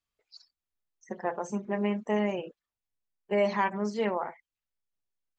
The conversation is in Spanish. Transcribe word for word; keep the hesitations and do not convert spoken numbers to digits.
Se trata simplemente de, de dejarnos llevar.